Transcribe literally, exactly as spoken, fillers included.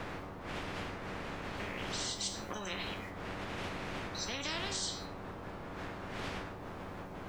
Oh yeah. Save status?